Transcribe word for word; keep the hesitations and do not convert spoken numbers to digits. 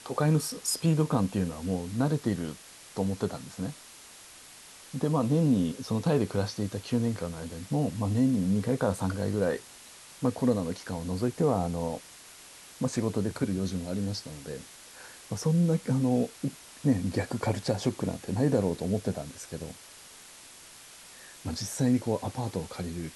都会のスピード感っていうのはもう慣れていると思ってたんですね。で、まあ年に、そのタイで暮らしていたきゅうねんかんの間にも、まあ年ににかいからさんかいぐらい、まあコロナの期間を除いては、あの、まあ仕事で来る用事もありましたので、まあ、そんな、あの、ね、逆カルチャーショックなんてないだろうと思ってたんですけど、まあ実際にこうアパートを借りる